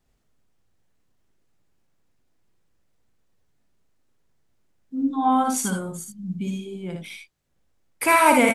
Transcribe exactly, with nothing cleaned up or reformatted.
Nossa, não sabia. Cara,